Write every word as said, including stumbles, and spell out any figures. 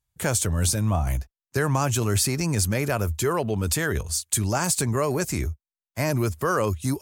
customers in mind. Their modular seating is made out of durable materials to last and grow with you. And with Burrow, you